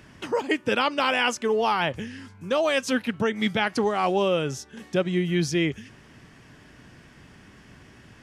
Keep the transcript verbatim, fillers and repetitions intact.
Right, that I'm not asking why. No answer could bring me back to where I was. W U Z.